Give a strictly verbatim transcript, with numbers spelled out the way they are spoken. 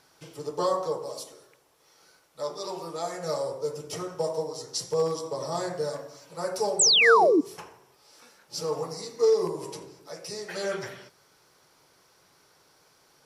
for the Bronco Buster. Now, little did I know that the turnbuckle was exposed behind him, and I told him to move. So when he moved, I came in